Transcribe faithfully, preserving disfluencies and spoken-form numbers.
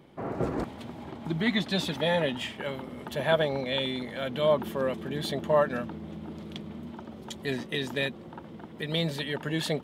The biggest disadvantage of, to having a, a dog for a producing partner is, is that it means that you're producing